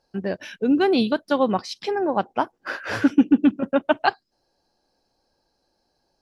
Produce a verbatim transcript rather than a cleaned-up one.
근데 은근히 이것저것 막 시키는 것 같다?